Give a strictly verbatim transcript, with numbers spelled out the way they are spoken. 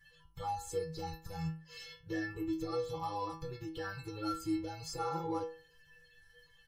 prasejahtera dan berbicara soal pendidikan generasi bangsa.